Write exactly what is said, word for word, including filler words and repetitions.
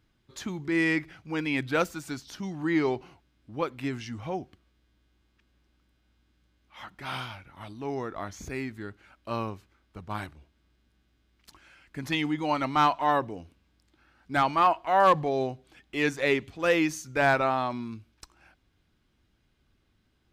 too big, when the injustice is too real, what gives you hope? Our God, our Lord, our Savior of the Bible. Continue, we go on to Mount Arbel. Now, Mount Arbel is a place that um,